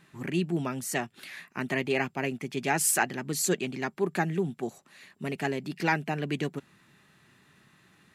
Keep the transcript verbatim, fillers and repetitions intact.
ribu mangsa. Antara daerah paling terjejas adalah Besut yang dilaporkan lumpuh, manakala di Kelantan lebih dua puluh